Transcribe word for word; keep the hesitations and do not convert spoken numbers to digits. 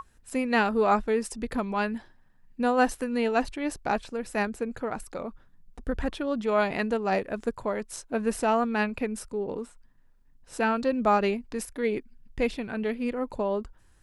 See now who offers to become one. No less than the illustrious Bachelor Samson Carrasco, the perpetual joy and delight of the courts of the Salamancan schools. Sound in body, discreet, patient under heat or cold,